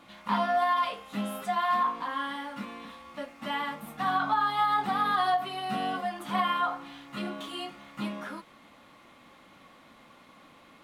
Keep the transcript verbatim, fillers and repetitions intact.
I like your style, but that's not why I love you, and how you keep your cool.